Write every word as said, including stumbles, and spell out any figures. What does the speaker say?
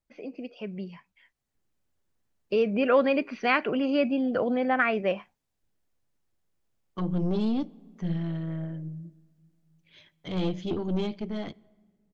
بس انت بتحبيها، إيه دي الاغنيه اللي تسمعيها تقولي هي دي الاغنيه اللي انا عايزاها؟ أغنية آه، آه، في أغنية كده